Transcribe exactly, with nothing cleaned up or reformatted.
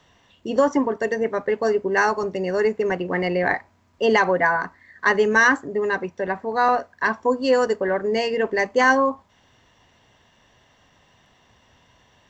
y dos envoltorios de papel cuadriculado contenedores de marihuana elaborada, además de una pistola a fogueo de color negro plateado